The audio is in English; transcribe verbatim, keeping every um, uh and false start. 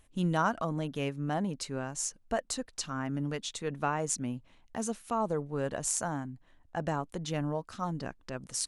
He not only gave money to us, but took time in which to advise me, as a father would a son, about the general conduct of the school.